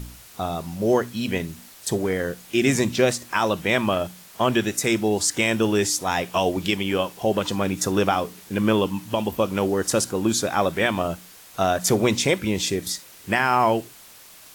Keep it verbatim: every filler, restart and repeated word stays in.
uh, more even to where it isn't just Alabama under the table, scandalous, like, oh, we're giving you a whole bunch of money to live out in the middle of bumblefuck nowhere, Tuscaloosa, Alabama, uh, to win championships. Now